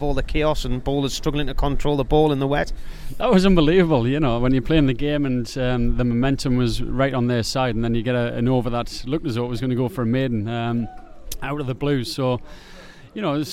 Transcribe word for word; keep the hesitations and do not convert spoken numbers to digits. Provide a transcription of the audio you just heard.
all the chaos and bowlers struggling to control the ball in the wet. That was unbelievable, you know, when you're playing the game and um, the momentum was right on their side, and then you get a, an over that looked as though it was going to go for a maiden um, out of the blue. So, you know,